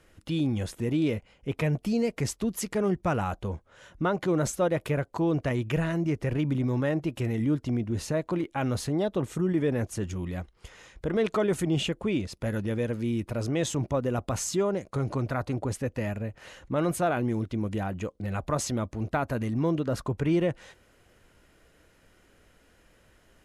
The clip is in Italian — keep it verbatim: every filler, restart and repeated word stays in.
Tigni, osterie e cantine che stuzzicano il palato, ma anche una storia che racconta i grandi e terribili momenti che negli ultimi due secoli hanno segnato il Friuli Venezia Giulia. Per me il Collio finisce qui, spero di avervi trasmesso un po' della passione che ho incontrato in queste terre, ma non sarà il mio ultimo viaggio. Nella prossima puntata del Mondo da scoprire